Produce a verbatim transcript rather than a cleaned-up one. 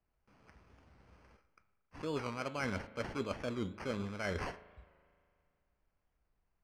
Все уже нормально, спасибо, салют, все, не нравится.